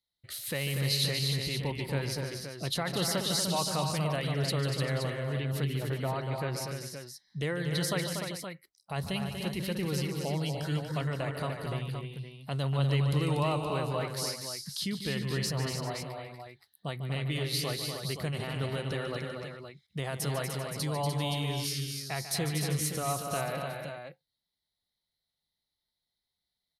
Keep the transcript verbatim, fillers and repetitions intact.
fame is changing people, because Attractor was such a small company that you were sort of there like rooting for the underdog, because they're just like, I think fifty fifty was the only group under that company, and then when they blew up with like Cupid recently, like like maybe it's like they couldn't handle it, they're like they had to like do all these activities and stuff that